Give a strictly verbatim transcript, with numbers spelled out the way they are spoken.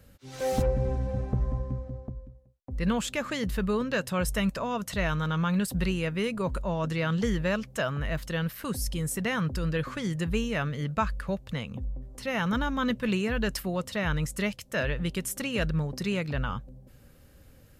Det norska skidförbundet har stängt av tränarna Magnus Brevig och Adrian Livelten efter en fuskincident under skid-V M i backhoppning. Tränarna manipulerade två träningsdräkter, vilket stred mot reglerna.